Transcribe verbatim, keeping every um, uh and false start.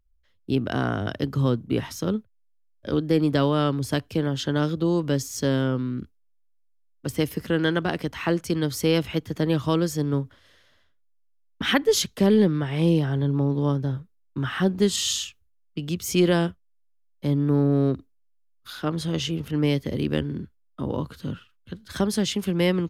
يبقى إجهاض بيحصل، وادّاني دوا مسكن عشان آخده، بس آمم، بس هي الفكرة إن أنا بقى كانت حالتي النفسية في حتّة تانية خالص، إنه ما حدّش اتكلّم معايا عن الموضوع ده، ما حدّش بيجيب سيرة إنه خمسة وعشرين في المِيّة تقريبًا أو أكتر، كانت خمسة وعشرين في المِيّة من